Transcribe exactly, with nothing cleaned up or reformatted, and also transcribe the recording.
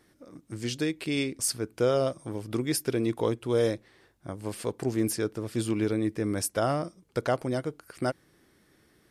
Виждайки света в други страни, който е в провинцията, в изолираните места, така по някакъв начин